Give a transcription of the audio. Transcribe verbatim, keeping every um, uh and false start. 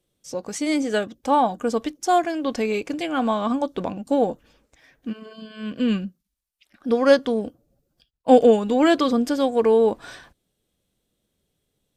그 신인 시절부터. 그래서 피처링도 되게 켄드릭 라마가 한 것도 많고, 음, 음. 노래도, 어, 어, 노래도 전체적으로